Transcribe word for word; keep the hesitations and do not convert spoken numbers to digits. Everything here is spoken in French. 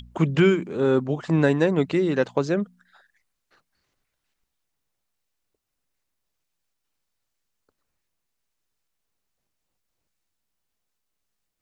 Coup deux, euh, Brooklyn Nine-Nine, ok. Et la troisième?